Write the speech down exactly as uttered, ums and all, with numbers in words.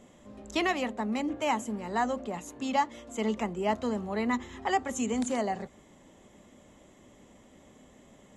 quien abiertamente ha señalado que aspira a ser el candidato de Morena a la presidencia de la República.